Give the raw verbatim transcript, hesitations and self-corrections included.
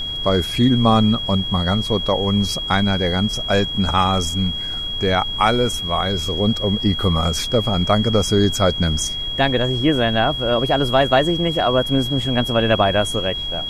bei Vielmann und mal ganz unter uns einer der ganz alten Hasen, der alles weiß rund um E-Commerce. Stefan, danke, dass du dir die Zeit nimmst. Danke, dass ich hier sein darf. Ob ich alles weiß, weiß ich nicht, aber zumindest bin ich schon eine ganze Weile dabei, da hast du recht. Ja.